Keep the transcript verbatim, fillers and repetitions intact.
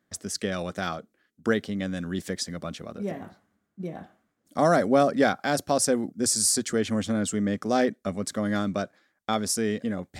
the scale without breaking and then refixing a bunch of other yeah. things. Yeah. Yeah. All right. Well, yeah, as Paul said, this is a situation where sometimes we make light of what's going on, but obviously, you know,